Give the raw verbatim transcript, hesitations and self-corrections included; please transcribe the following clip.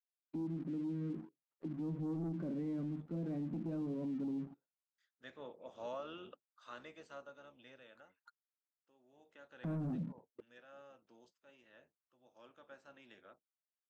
कि मतलब जो हॉल कर रहे हैं हम उसका रेंट क्या होगा मतलब? देखो हॉल खाने के साथ अगर हम ले रहे हैं ना तो वो क्या करेगा हाँ ना, हाँ। देखो मेरा दोस्त का ही है तो वो हॉल का पैसा नहीं लेगा।